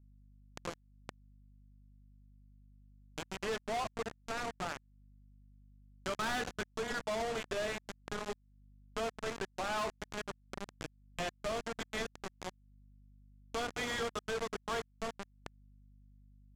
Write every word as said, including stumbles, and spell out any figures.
And what would it sound like? You imagine a clear, balmy day, suddenly the clouds begin to move, and thunder begins to move. Suddenly you're in the middle of the great thunder.